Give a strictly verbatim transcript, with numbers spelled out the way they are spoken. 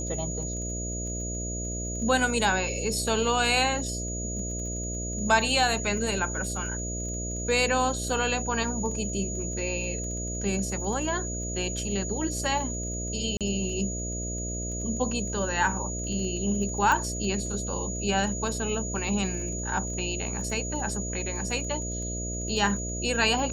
diferentes. Bueno, mira, solo es... varía, depende de la persona. Pero solo le pones un poquitito de, de cebolla, de chile dulce y un poquito de ajo. Y los licuás y eso es todo. Y ya después solo los pones en, a freír en aceite, a sofreír en aceite y ya. Y rayas el